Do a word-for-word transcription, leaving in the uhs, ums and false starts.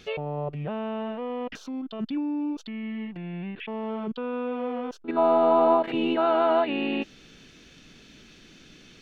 Sunt iusti chantes gloria